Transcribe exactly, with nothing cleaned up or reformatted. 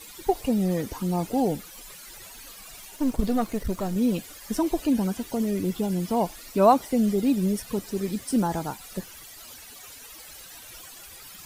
성폭행을 당하고 한 고등학교 교감이 그 성폭행 당한 사건을 얘기하면서 여학생들이 미니스커트를 입지 말아라.